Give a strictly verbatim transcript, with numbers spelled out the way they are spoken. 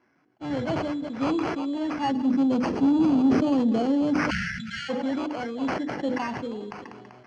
In addition, these singers have become extremely useful in various therapeutic and research capacities.